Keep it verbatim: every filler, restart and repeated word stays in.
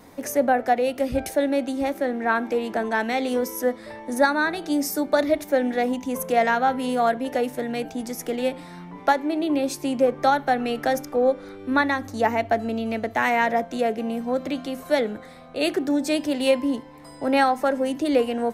एक से बढ़कर एक हिट फिल्में दी है। फिल्म राम तेरी गंगा मैली उस जमाने की सुपरहिट फिल्म रही थी। इसके अलावा भी और भी कई फिल्में थी जिसके लिए पद्मिनी ने सीधे तौर पर मेकर्स को मना किया है। पद्मिनी ने बताया, रति अग्निहोत्री की फिल्म एक दूजे के लिए भी उन्हें ऑफर हुई थी, लेकिन वो